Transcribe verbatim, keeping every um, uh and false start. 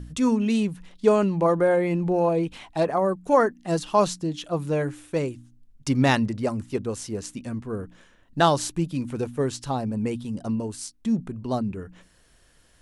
Do leave yon barbarian boy at our court as hostage of their faith," demanded young Theodosius the emperor, now speaking for the first time and making a most stupid blunder.